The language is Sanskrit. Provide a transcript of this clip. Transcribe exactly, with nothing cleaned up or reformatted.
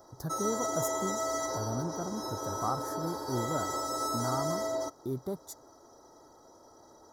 ठकेव अस्ति। तदनन्तरं तत्र पार्श्वे एव नाम एटच्